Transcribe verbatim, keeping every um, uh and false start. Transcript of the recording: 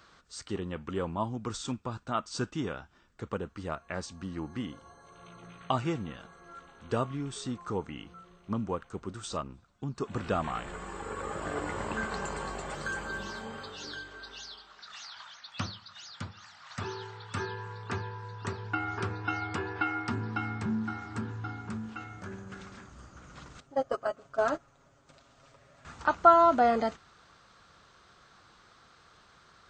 sekiranya beliau mahu bersumpah taat setia kepada pihak S B U B. Akhirnya, W C Kobe membuat keputusan untuk berdamai. Datuk Paduka, apa bayan Datuk